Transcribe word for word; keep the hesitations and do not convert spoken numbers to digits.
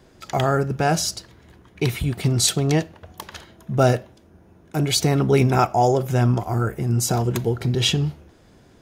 are the best if you can swing it, but understandably not all of them are in salvageable condition.